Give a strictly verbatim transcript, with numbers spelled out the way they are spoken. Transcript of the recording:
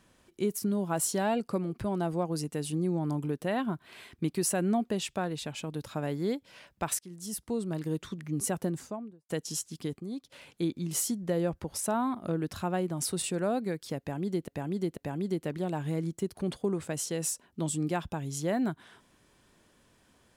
ethno-raciale comme on peut en avoir aux États-Unis ou en Angleterre, mais que ça n'empêche pas les chercheurs de travailler parce qu'ils disposent malgré tout d'une certaine forme de statistique ethnique. Et ils citent d'ailleurs pour ça euh, le travail d'un sociologue qui a permis, d'é- permis, d'é- permis d'établir la réalité de contrôle au faciès dans une gare parisienne.